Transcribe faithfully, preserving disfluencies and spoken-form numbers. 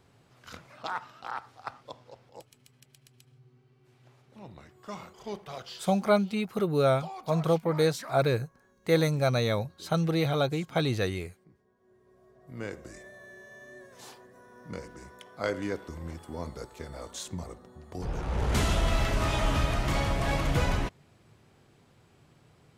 संक्रान्ति फोरबोआ अन्ध्र प्रदेश आरो तेलेंगानायाव सानब्रैहालागै फालिजायो। Maybe. Maybe. I've yet to meet one that can outsmart bullet.